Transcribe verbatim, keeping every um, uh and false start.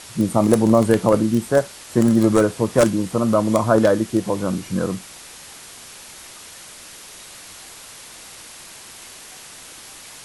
bir insan bile bundan zevk alabildiyse senin gibi böyle sosyal bir insanın ben bundan hayli hayli keyif alacağını düşünüyorum.